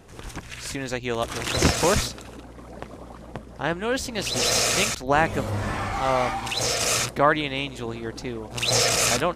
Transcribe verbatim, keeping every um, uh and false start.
As soon as I heal up, of course. I am noticing a distinct lack of um, Guardian Angel here, too. I don't